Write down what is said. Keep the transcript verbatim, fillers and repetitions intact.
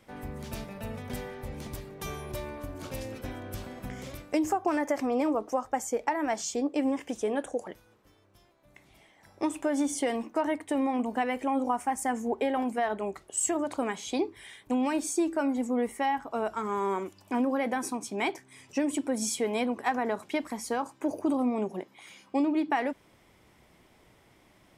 Une fois qu'on a terminé, on va pouvoir passer à la machine et venir piquer notre ourlet. On se positionne correctement, donc avec l'endroit face à vous et l'envers, donc sur votre machine. Donc moi ici, comme j'ai voulu faire euh, un, un ourlet d'un centimètre, je me suis positionnée donc à valeur pied presseur pour coudre mon ourlet. On n'oublie pas le